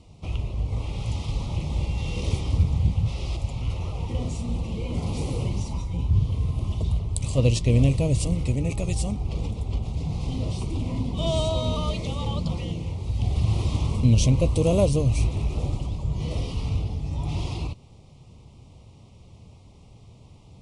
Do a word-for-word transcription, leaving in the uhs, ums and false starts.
Joder, es que viene el cabezón, que viene el cabezón. ¡Oh! Ya va otra vez. Nos han capturado las dos.